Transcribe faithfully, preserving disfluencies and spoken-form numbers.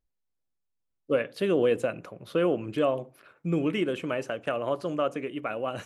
对，这个我也赞同，所以我们就要努力的去买彩票，然后中到这个一百万，